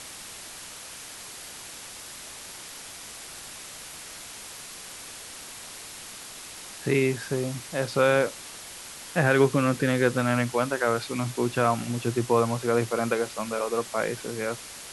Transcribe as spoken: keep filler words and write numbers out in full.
Sí, sí, eso es, es algo que uno tiene que tener en cuenta, que a veces uno escucha muchos tipos de música diferente que son de otros países y eso.